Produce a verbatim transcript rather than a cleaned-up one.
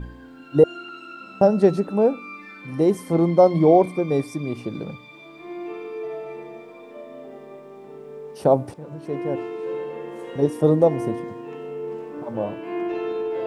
Leysan cacık mı? Lays fırından yoğurt ve mevsim yeşilli mi? Şampiyonu şeker. Lays fırından mı seçiyor? Tamam.